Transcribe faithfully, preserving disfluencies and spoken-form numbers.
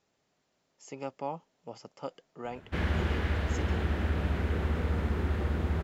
Singapore was the third ranked bidding city